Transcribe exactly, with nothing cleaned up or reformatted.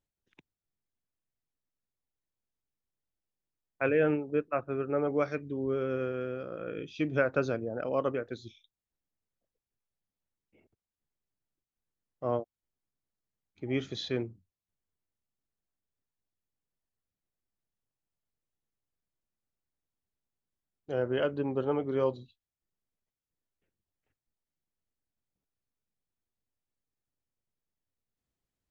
حاليا بيطلع في برنامج واحد وشبه اعتزل يعني او قرب يعتزل. اه، كبير في السن. آه، بيقدم برنامج رياضي.